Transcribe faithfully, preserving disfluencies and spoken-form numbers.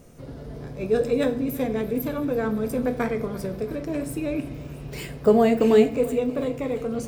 Ellos, ellos dicen, las dicen el hombre que la mujer siempre está reconocida. ¿Usted cree que decía ahí? ¿Cómo es? ¿Cómo es? Que siempre hay que reconocer.